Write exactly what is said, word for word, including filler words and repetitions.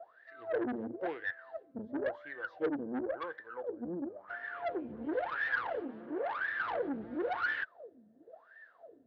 Sí, entera. Ha sido haciendo uno al otro, loco.